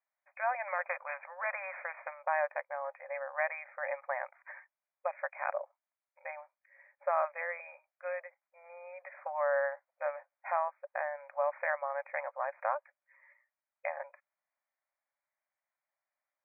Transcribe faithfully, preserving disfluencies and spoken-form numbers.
The Australian market was ready for some biotechnology. They were ready for implants, but for cattle. They saw a very good need for the health and welfare monitoring of livestock, and